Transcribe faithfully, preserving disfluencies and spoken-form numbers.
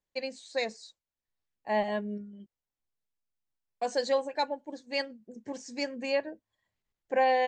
terem sucesso. Um, ou seja, eles acabam por, vend- por se vender para,